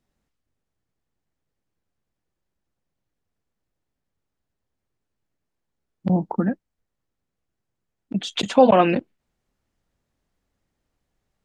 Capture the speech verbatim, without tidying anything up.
어, 그래? 진짜 처음 알았네.